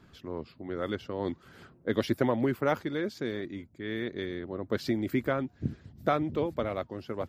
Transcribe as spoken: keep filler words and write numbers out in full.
Los humedales son ecosistemas muy frágiles eh, y que, eh, bueno, pues significan tanto para la conservación